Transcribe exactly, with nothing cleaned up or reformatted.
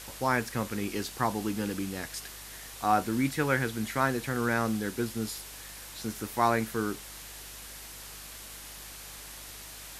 appliance company is probably going to be next. Uh, the retailer has been trying to turn around their business since the filing for